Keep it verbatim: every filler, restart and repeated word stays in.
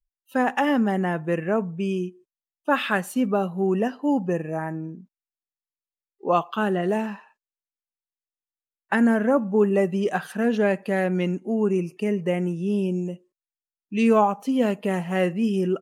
فآمن بالرب فحسبه له برا، وقال له: أنا الرب الذي أخرجك من أور الكلدانيين ليعطيك هذه الأرض